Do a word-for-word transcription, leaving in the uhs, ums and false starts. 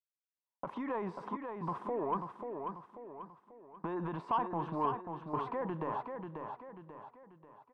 A few days, a few days before, before, before the, the disciples were, were scared to death.